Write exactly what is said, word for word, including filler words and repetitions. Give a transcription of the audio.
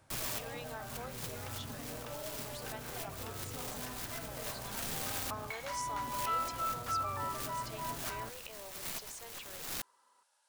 During our fourth year in China, we were spending the hot season at the coast. Our little son, eighteen months old, was taken very ill with dysentery.